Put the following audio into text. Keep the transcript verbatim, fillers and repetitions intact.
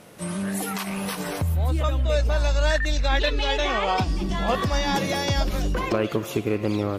मौसम तो ऐसा लग रहा है दिल गार्डन गार्डन हो रहा है, बहुत मजा आ रही है यहाँ पे। भाई को शुक्रिया, धन्यवाद।